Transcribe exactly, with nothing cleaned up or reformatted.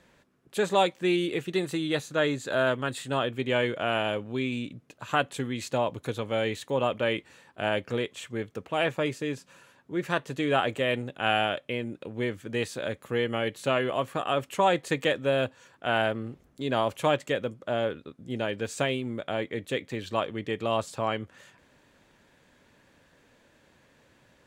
Just like the, if you didn't see yesterday's uh, Manchester United video, uh, we had to restart because of a squad update uh, glitch with the player faces. We've had to do that again uh, in with this uh, career mode. So I've I've tried to get the um, you know I've tried to get the uh, you know the same uh, objectives like we did last time.